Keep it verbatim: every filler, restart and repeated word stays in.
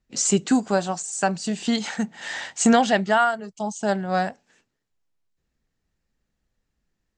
C'est tout, quoi. Genre, ça me suffit. Sinon, j'aime bien le temps seul, ouais.